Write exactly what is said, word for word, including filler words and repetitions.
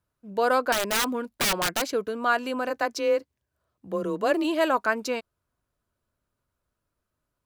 बरो गायना म्हूण तोमाटां शेंवटून मारलीं मरे ताचेर. बरोबर न्ही हें लोकांचें.